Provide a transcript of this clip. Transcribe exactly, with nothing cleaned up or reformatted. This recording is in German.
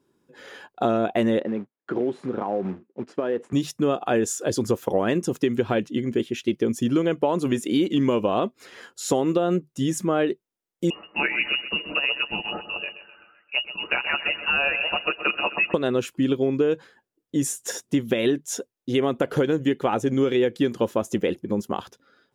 äh, eine, einen großen Raum. Und zwar jetzt nicht nur als, als unser Freund, auf dem wir halt irgendwelche Städte und Siedlungen bauen, so wie es eh immer war, sondern diesmal von einer Spielrunde ist die Welt jemand, da können wir quasi nur reagieren drauf, was die Welt mit uns macht.